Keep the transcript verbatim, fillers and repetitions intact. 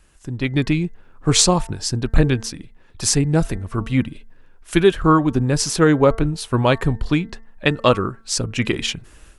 and dignity, her softness and dependency, to say nothing of her beauty, fitted her with the necessary weapons for my complete and utter subjugation.